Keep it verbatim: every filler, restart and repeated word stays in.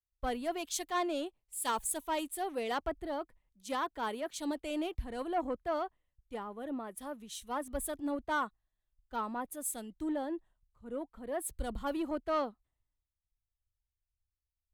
पर्यवेक्षकाने साफसफाईचं वेळापत्रक ज्या कार्यक्षमतेने ठरवलं होतं त्यावर माझा विश्वास बसत नव्हता. कामाचं संतुलन खरोखरच प्रभावी होतं.